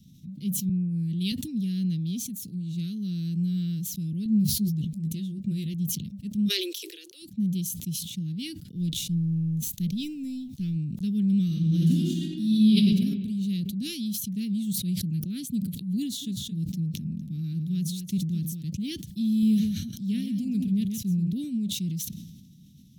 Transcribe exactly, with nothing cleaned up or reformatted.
Этим летом я на месяц уезжала на свою родину в Суздаль, где живут мои родители. Это маленький городок на десять тысяч человек, очень старинный, там довольно мало молодежи. И я приезжаю туда и всегда вижу своих одноклассников, выросших вот им там по двадцать четыре - двадцать пять лет. И я иду, например, к своему дому через